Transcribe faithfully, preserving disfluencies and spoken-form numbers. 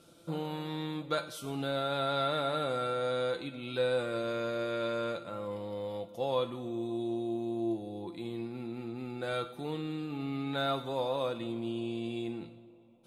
بأسنا إلا أن قالوا إنا كنا ظالمين